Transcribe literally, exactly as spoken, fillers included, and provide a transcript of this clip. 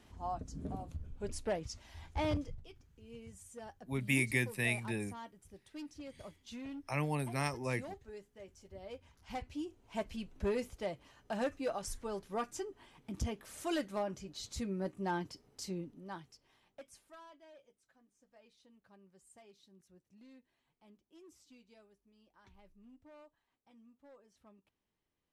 heart of Hoedspruit. And it is uh, a would be a good thing to outside. It's the twentieth of June. I don't want to not like your birthday today. Happy, happy birthday. I hope you are spoiled rotten and take full advantage to midnight tonight. It's Friday, it's Conservation Conversations with Lou, and in studio with me I have Mpho, and Mpho is from